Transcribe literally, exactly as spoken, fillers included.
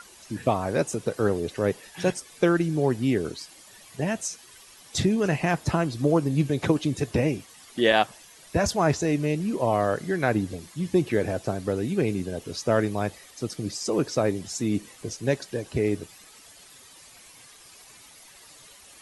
sixty-five. That's at the earliest, right? So that's thirty more years. That's two and a half times more than you've been coaching today. Yeah. That's why I say, man, you are, you're not even, you think you're at halftime, brother. You ain't even at the starting line. So it's going to be so exciting to see this next decade